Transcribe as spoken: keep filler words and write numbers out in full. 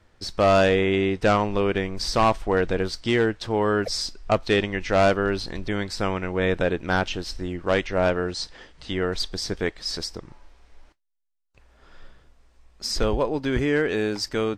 is by downloading software that is geared towards updating your drivers and doing so in a way that it matches the right drivers to your specific system. So what we'll do here is go